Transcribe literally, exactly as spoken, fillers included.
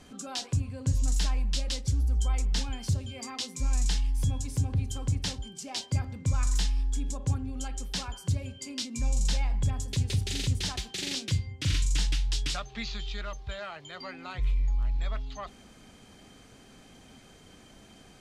God eagle is my sight, better choose the right one. Show you how it's done. Smoky, smoky, toky, toky, jack out the box. Creep up on you like a fox. J King, you know that. Bounce at your speakers, type of thing. That piece of shit up there, I never like him. I never trust him.